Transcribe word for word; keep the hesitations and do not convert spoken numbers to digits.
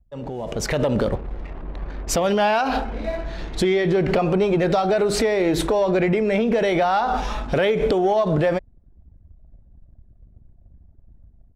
हमको वापस खत्म करो। समझ में आया? तो ये जो कंपनी की, तो अगर उससे इसको अगर रिडीम नहीं करेगा राइट, तो वो अब